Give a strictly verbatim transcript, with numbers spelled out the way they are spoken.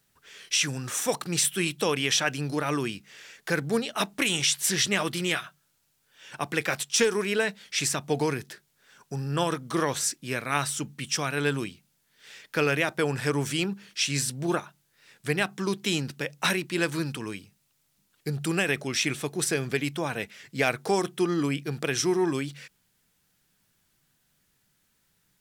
și un foc mistuitor ieșea din gura lui. Cărbuni aprinși țâșneau din ea. A plecat cerurile și s-a pogorât. Un nor gros era sub picioarele lui. Călărea pe un heruvim și zbura. Venea plutind pe aripile vântului. Întunericul și-l făcuse învelitoare, iar cortul lui împrejurul lui